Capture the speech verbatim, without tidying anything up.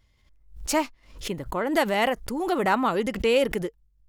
ச்சே, இந்த குழந்தை வேற தூங்க விடாம அழுதுகிட்டே இருக்குது.